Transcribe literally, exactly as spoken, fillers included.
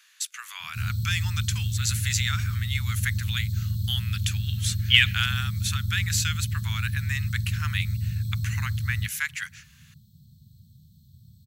provider, being on the tools as a physio. I mean, you were effectively on the tools. Yep. Um, so being a service provider and then becoming a product manufacturer.